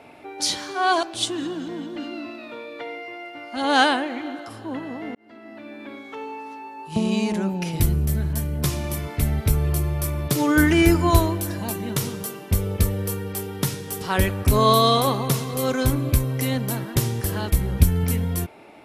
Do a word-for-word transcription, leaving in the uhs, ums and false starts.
자주 알고 이렇게 날 울리고 가면 발걸음 꽤나 가볍게